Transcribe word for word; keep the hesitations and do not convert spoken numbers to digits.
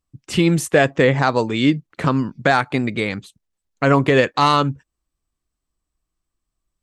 teams that they have a lead come back into games. I don't get it. Um,